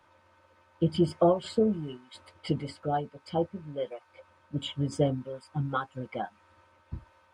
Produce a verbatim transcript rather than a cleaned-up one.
It is also used to describe a type of lyric which resembles a madrigal.